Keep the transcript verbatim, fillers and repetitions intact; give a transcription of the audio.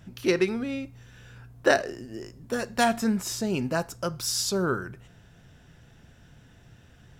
Kidding me? That that that's insane. That's absurd.